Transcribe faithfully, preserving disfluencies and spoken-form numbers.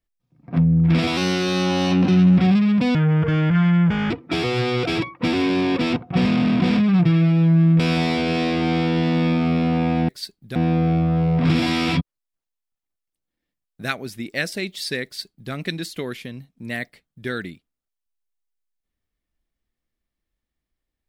That was the S H six Duncan Distortion Neck Dirty.